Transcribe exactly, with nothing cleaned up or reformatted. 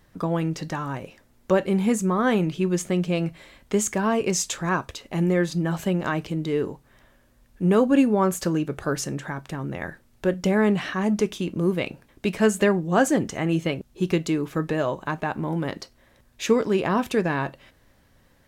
going to die. But in his mind, he was thinking, this guy is trapped and there's nothing I can do. Nobody wants to leave a person trapped down there, but Darren had to keep moving because there wasn't anything he could do for Bill at that moment. Shortly after that,